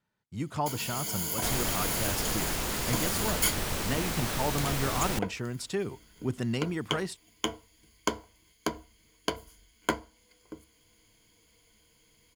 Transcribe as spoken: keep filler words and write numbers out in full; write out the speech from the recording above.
You call the shots on what's in your podcast too. And guess what? Now you can call them on your auto insurance too with the Name Your Price.